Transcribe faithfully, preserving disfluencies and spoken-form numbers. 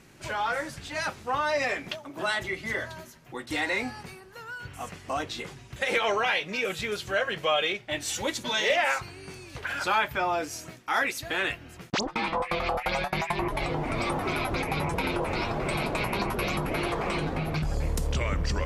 Trotters, Jeff, Ryan, I'm glad you're here. We're getting a budget. Hey, all right, Neo Geo is for everybody. And Switchblades. Yeah. Sorry, fellas, I already spent it. Time trial.